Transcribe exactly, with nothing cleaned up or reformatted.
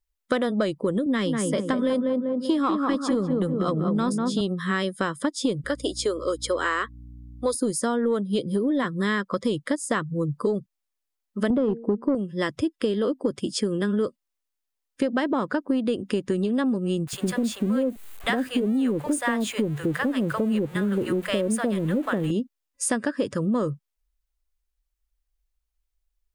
và đòn bẩy của nước này sẽ tăng lên khi họ khai trương đường ống Nord Stream hai và phát triển các thị trường ở châu Á. Một rủi ro luôn hiện hữu là Nga có thể cắt giảm nguồn cung. Vấn đề cuối cùng là thiết kế lỗi của thị trường năng lượng. Việc bãi bỏ các quy định kể từ những năm một nghìn chín trăm chín mươi đã khiến nhiều quốc gia chuyển từ các ngành công nghiệp năng lượng yếu kém do nhà nước quản lý sang các hệ thống mở.